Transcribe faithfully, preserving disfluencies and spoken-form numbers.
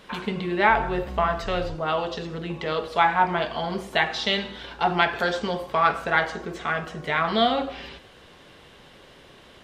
You can do that with Fonto as well, which is really dope. So I have my own section of my personal fonts that I took the time to download.